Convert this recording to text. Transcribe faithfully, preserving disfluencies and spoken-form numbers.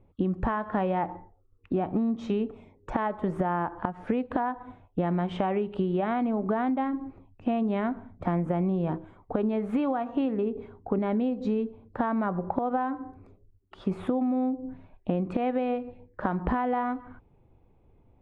mpaka ya, ya nchi tatu za Afrika ya Mashariki, yaani Uganda, Kenya, Tanzania. Kwenye ziwa hili kuna miji kama Bukoba, Kisumu, Entebbe, Kampala,